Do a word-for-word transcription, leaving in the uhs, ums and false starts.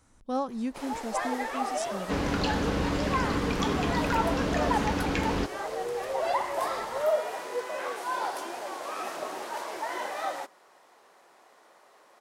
Well, you can trust me with this order.